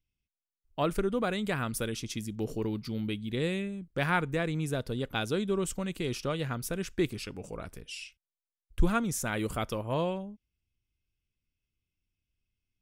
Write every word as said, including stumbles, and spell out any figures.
آلفردو برای اینکه همسرش چیزی بخوره و جون بگیره به هر دری میزد تا یه غذایی درست کنه که اشتهای همسرش بکشه بخورتش. تو همین سعی و خطاها